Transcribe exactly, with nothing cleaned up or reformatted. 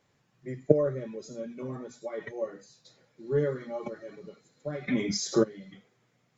Before him was an enormous white horse, rearing over him with a frightening scream.